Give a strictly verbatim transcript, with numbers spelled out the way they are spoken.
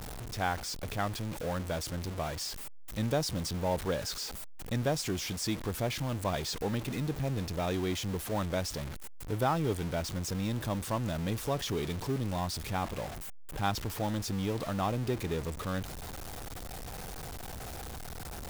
tax, accounting, or investment advice. Investments involve risks. Investors should seek professional advice or make an independent evaluation before investing. The value of investments and the income from them may fluctuate, including loss of capital. Past performance and yield are not indicative of current